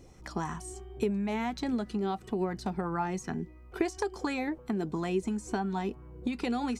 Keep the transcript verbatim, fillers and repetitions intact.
Class, imagine looking off towards a horizon, crystal clear in the blazing sunlight. You can only